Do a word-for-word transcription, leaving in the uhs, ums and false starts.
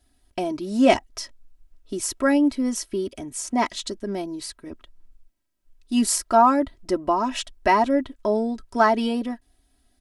And yet, he sprang to his feet and snatched at the manuscript. You scarred, debauched, battered old gladiator,